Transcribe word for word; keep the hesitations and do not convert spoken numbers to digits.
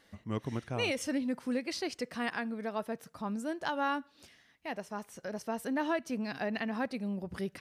Mirko mit K. Nee, das finde ich eine coole Geschichte. Keine Ahnung, wie wir darauf jetzt gekommen sind, aber ja, das war's, das war's in der heutigen, in einer heutigen Rubrik.